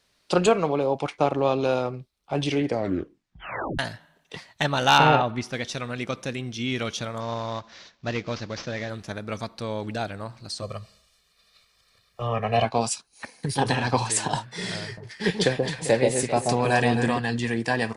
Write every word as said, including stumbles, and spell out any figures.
L'altro giorno volevo portarlo al, al Giro d'Italia. Eh, eh, ma là Eh, ho visto che c'erano elicotteri in giro, c'erano varie cose, può essere che non ti avrebbero fatto guidare, no? Là sopra. no, non era cosa. Non era Sì, cosa. eh. Cioè, se avessi fatto volare il drone al Giro d'Italia